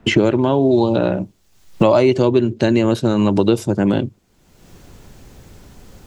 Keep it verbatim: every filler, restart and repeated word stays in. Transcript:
شاورما، ولو اي توابل تانية مثلا انا بضيفها تمام.